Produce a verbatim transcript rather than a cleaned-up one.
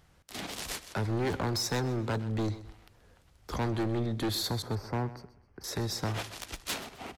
Avenue Anselme Badby, trente-deux mille deux cent soixante Cessa